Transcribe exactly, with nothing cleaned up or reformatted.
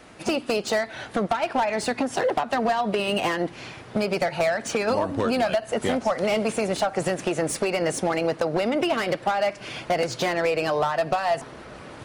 feature for bike riders who are concerned about their well-being and maybe their hair too. More important, you know, that's it's yes. important. N B C's Michelle Kaczynski's in Sweden this morning with the women behind a product that is generating a lot of buzz.